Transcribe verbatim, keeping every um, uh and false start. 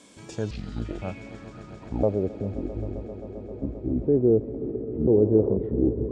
贴纸啊，到这个听，这个这我觉得很舒服。